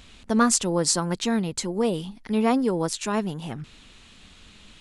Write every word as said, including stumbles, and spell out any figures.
The master was on a journey to Wei, and Yuan Yu was driving him.